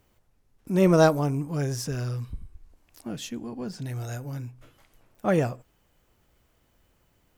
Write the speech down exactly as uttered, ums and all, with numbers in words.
Name of that one was, uh, oh shoot, what was the name of that one? Oh yeah,